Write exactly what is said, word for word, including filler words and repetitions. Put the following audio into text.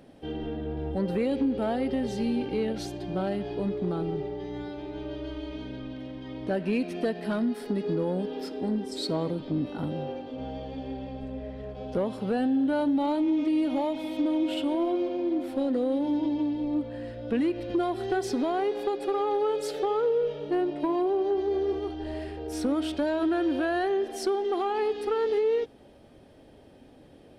und werden beide sie erst Weib und Mann. Da geht der Kampf mit Not und Sorgen an. Doch wenn der Mann die Hoffnung schon verlor, blickt noch das Weib vertrauensvoll empor, zur Sternenwelt, zum heitren Himmel.